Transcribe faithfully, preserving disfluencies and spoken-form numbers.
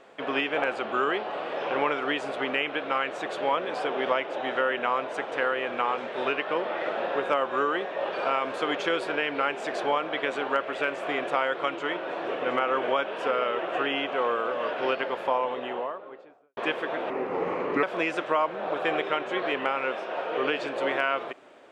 We believe in as a brewery, and one of the reasons we named it nine six one is that we like to be very non-sectarian, non-political with our brewery. Um, so we chose the name nine six one because it represents the entire country, no matter what uh, creed or, or political following you are, which is difficult. Definitely is a problem within the country, the amount of religions we have.